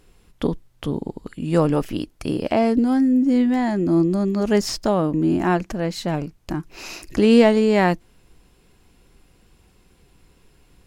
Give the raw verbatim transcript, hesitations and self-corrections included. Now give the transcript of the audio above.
tutto io lo vidi e non di meno non restòmi altra scelta. Clia